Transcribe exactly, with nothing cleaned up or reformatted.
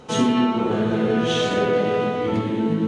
to worship you.